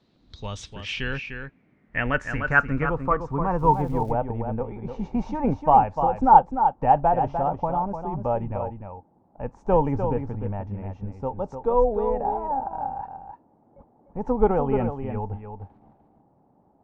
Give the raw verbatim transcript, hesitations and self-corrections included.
Plus for sure. sure. And let's and see, let's Captain Gigglefarts, we might as well give you a weapon, even though he's shooting five, so it's not, it's not that bad of a shot, quite honestly, but, you know, it still leaves a bit for the imagination. So let's go with, uh, it's a good Leon Field.